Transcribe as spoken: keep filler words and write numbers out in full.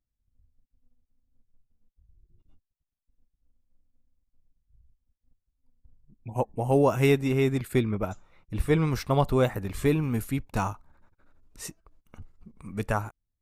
ما هو ما هو هي دي هي دي الفيلم بقى. الفيلم مش نمط واحد، الفيلم فيه بتاع س- بتاع